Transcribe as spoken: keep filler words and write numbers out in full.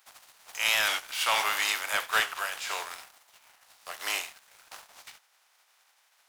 And some of you even have great-grandchildren like me.